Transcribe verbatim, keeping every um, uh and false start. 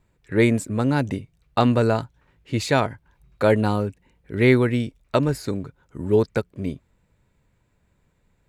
Range ꯃꯉꯥꯗꯤ ꯑꯝꯕꯥꯂꯥ, ꯍꯤꯁꯥꯔ, ꯀꯔꯅꯥꯜ, ꯔꯦꯋꯥꯔꯤ ꯑꯃꯁꯨꯡ ꯔꯣꯍꯇꯛꯅꯤ꯫